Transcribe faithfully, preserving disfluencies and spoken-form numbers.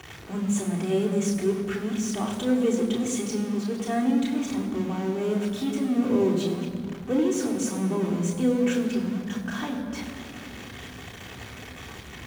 One summer day, this good priest, after a visit to the city, was returning to his temple by way of Keaton no Oji, when he saw some boys ill-treating a kite.